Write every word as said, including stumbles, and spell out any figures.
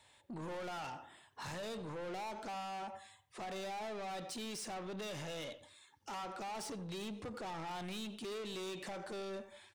घोड़ा है, घोड़ा का पर्यायवाची शब्द है। आकाशदीप कहानी के लेखक